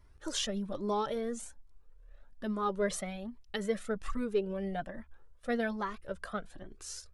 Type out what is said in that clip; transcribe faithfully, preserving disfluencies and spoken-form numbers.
He'll show you what law is," the mob were saying, as if reproving one another for their lack of confidence.